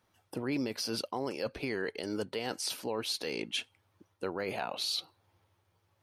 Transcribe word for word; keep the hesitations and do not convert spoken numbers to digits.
The remixes only appear in the dance floor stage, the Ray House.